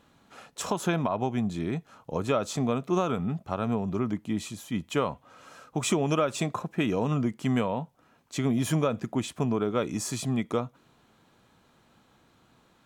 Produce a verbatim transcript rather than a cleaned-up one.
처소의 마법인지 어제 아침과는 또 다른 바람의 온도를 느끼실 수 있죠. 혹시 오늘 아침 커피의 여운을 느끼며 지금 이 순간 듣고 싶은 노래가 있으십니까?